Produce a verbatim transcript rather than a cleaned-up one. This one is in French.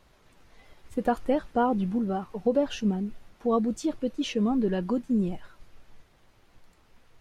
Cette artère part du boulevard Robert-Schuman pour aboutir petit chemin de la Gaudinière.